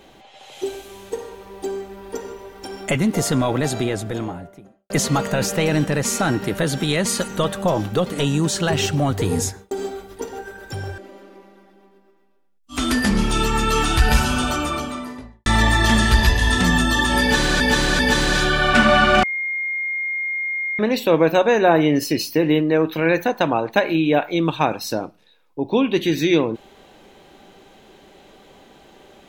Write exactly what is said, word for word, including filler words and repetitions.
Qegħdin tisimgħu l-S B S bil-Malti. Isma' aktar stejjer interessanti f s b s dot com dot a u slash Maltese. Il-Ministru Bertabella jinsisti li n-newtralità ta' Malta hija imħarsa u kull deċiżjoni